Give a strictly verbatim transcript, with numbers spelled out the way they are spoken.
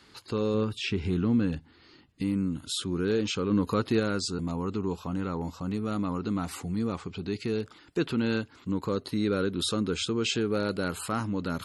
تا چهلم این سوره انشاءالله نکاتی از موارد روحانی، روانخوانی و موارد مفهومی و ابتدایی که بتونه نکاتی برای دوستان داشته باشه و در فهم و در